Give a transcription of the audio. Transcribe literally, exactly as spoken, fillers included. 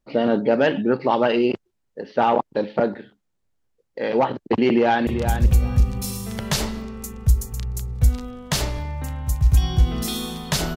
طلعنا الجبل، بنطلع بقى ايه الساعة واحدة الفجر، آه، واحدة بالليل يعني يعني.